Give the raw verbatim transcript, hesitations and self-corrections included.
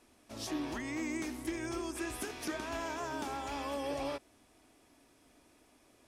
She refuses to drown.